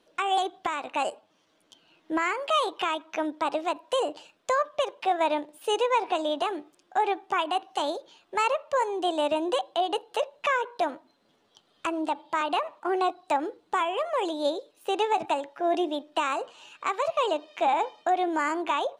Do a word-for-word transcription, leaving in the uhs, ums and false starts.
அழைப்பார்கள். மாங்காய் காய்க்கும் பருவத்தில் தோப்பிற்கு வரும் சிறுவர்களிடம் ஒரு படத்தை மரப்பொந்திலிருந்து எடுத்து காட்டும். அந்த படம் உணர்த்தும் பழமொழியை சிறுவர்கள் கூறிவிட்டால் அவர்களுக்கு ஒரு மாங்காய்